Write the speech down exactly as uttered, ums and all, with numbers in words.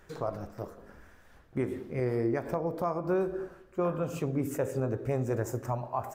kvadratlıq bir e, yataq otağıdır. Gördüyünüz kimi bir hissəsində də pəncərəsi tam açıq.